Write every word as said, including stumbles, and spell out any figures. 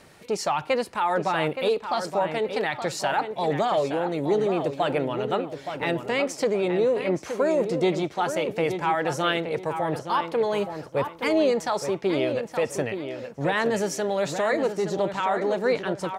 socket is powered by an eight plus four pin connector setup, although you only really need to plug in one of them. And thanks to the new improved DigiPlus eight phase power design, it performs optimally with any Intel C P U that fits in it. RAM is a similar story with digital power delivery and support